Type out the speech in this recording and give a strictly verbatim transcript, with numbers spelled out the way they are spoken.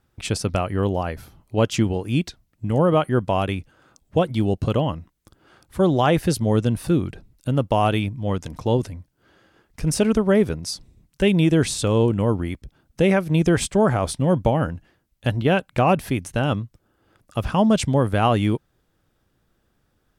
anxious about your life, what you will eat, nor about your body, what you will put on. For life is more than food, and the body more than clothing. Consider the ravens. They neither sow nor reap. They have neither storehouse nor barn, and yet God feeds them. Of how much more value